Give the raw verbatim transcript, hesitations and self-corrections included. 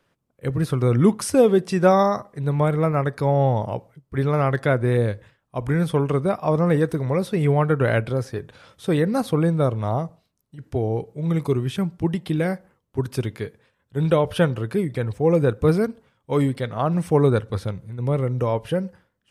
எப்படி சொல்கிறது, லுக்ஸை வச்சு தான் இந்த மாதிரிலாம் நடக்கும், இப்படிலாம் நடக்காது அப்படின்னு சொல்கிறத அவரால் ஏற்றுக்க முடியல. So he wanted to address it. So என்ன சொல்லியிருந்தாருன்னா, இப்போது உங்களுக்கு ஒரு விஷயம் பிடிக்கல, பிடிச்சிருக்கு, ரெண்டு ஆப்ஷன் இருக்குது. You can follow that person O you can unfollow that person. இந்த மாதிரி ரெண்டு ஆப்ஷன்